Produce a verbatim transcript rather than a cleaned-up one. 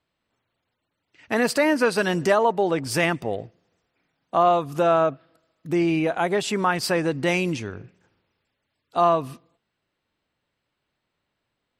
And it stands as an indelible example of the, the I guess you might say, the danger of